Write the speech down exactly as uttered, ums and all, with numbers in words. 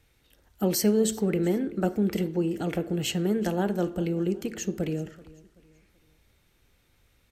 El seu descobriment va contribuir al reconeixement de l'art del Paleolític superior.